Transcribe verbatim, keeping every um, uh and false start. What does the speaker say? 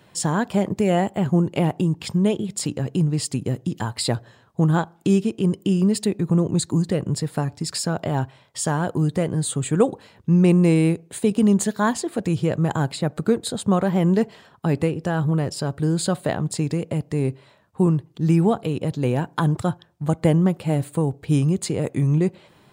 Sara kan, det er, at hun er en knæ til at investere i aktier. Hun har ikke en eneste økonomisk uddannelse faktisk, så er Sara uddannet sociolog, men øh, fik en interesse for det her med aktier, begyndte så småt at handle, og i dag der er hun altså blevet så færm til det, at øh, hun lever af at lære andre, hvordan man kan få penge til at yngle.